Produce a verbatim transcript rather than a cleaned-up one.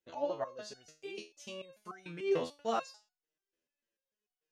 all of our listeners eighteen free meals plus